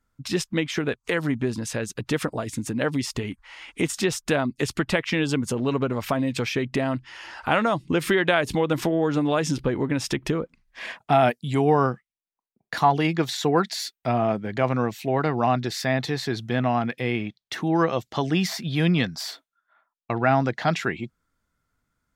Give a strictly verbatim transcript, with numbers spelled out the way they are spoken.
just make sure that every business has a different license in every state. It's just, um, it's protectionism. It's a little bit of a financial shakedown. I don't know. Live free or die. It's more than four words on the license plate. We're going to stick to it. Uh, your colleague of sorts, uh, the governor of Florida, Ron DeSantis, has been on a tour of police unions around the country. He